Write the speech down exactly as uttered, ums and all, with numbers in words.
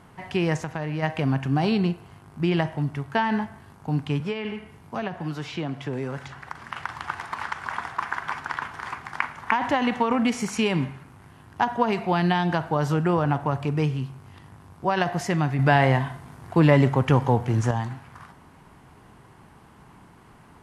yake ya safari yake ya matumaini bila kumtukana, kumkejeli wala kumzushia mtu yoyote. Hata aliporudi C C M hakuwahi kuananga kuwazodoa na kuwakebehi wala kusema vibaya kule alikotoka upinzani.